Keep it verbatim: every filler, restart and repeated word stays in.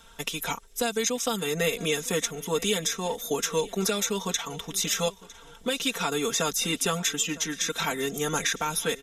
Kika 在维州范围内免费乘坐电车、火车、公交车和长途汽车。MyKika 的有效期将持续至持卡人年满十八岁。